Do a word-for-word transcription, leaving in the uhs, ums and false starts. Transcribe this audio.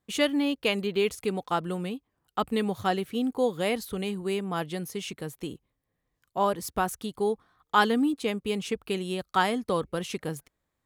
شر نے کینڈیڈیٹس کے مقابلوں میں اپنے مخالفین کو غیر سنے ہوئے مارجن سے شکست دی اور اسپاسکی کو عالمی چیمپئن شپ کے لیے قائل طور پر شکست دی۔